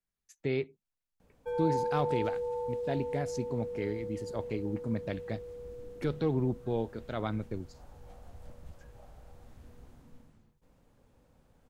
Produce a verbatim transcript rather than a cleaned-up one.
Este, tú dices, ah, ok, va, Metallica, sí, como que dices, ok, ubico Metallica. ¿Qué otro grupo, qué otra banda te gusta?